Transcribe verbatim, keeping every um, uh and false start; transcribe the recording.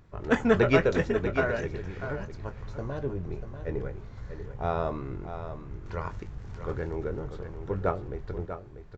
The guitarist, the guitarist, the guitarist. What, what's the matter with me? Anyway, um, um, traffic. So, ganun-ganun. So, pull down, may turn down, may turn